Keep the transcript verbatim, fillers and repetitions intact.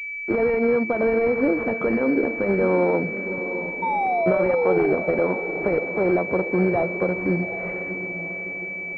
Y había venido un par de veces a Colombia, pero no había podido, pero fue, fue la oportunidad por fin.